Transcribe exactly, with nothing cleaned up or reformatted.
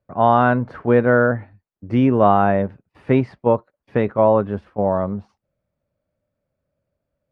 on Twitter, D Live, Facebook, Fakeologist forums.